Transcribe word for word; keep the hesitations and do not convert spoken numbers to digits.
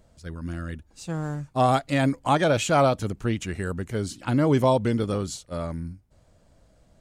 They were married. Sure. Uh, and I got a shout out to the preacher here because I know we've all been to those um,